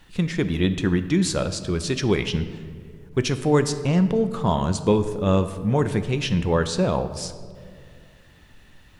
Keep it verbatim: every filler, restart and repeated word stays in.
contributed to reduce us to a situation which affords ample cause both of mortification to ourselves